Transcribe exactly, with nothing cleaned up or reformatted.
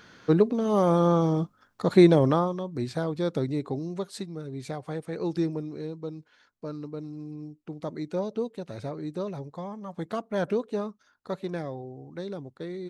đôi lúc nó ờ, có khi nào nó nó bị sao chứ tự nhiên cũng vaccine mà vì sao phải phải ưu tiên bên bên bên bên trung tâm y tế trước chứ tại sao y tế là không có nó phải cấp ra trước chứ có khi nào đấy là một cái